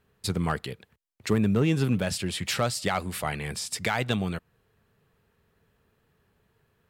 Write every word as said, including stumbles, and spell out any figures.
of the market. Join the millions of investors who trust Yahoo Finance to guide them on their